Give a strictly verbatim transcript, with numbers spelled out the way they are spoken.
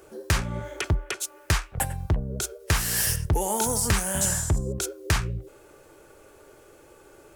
Поздно.